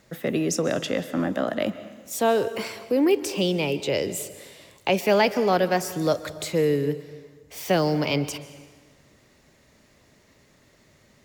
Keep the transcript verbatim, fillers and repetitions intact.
prefer to use a wheelchair for mobility. So when we're teenagers, I feel like a lot of us look to film and t-